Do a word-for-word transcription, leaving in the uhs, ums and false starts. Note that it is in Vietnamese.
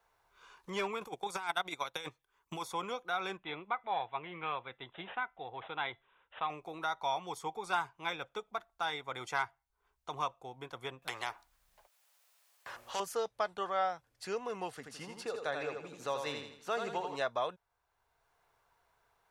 Nhiều nguyên thủ quốc gia đã bị gọi tên. Một số nước đã lên tiếng bác bỏ và nghi ngờ về tính chính xác của hồ sơ này, song cũng đã có một số quốc gia ngay lập tức bắt tay vào điều tra. Tổng hợp của biên tập viên Đành Nam. Hồ sơ Pandora chứa mười một phẩy chín triệu tài liệu bị rò rỉ do Hiệp hội Nhà báo